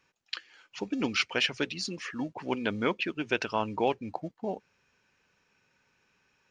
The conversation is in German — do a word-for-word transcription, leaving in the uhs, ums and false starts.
Verbindungssprecher für diesen Flug wurden der Mercury-Veteran Gordon Cooper